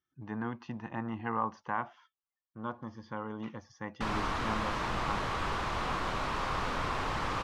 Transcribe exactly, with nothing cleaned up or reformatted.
denoted any herald staff, not necessarily associated with endless impact.